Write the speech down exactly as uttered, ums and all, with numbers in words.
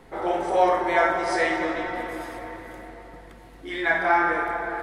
conforme al disegno di Dio. Il Natale